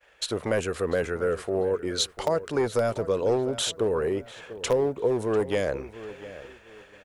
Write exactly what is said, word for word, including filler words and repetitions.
of Measure for Measure, therefore, is partly that of an old story told over again.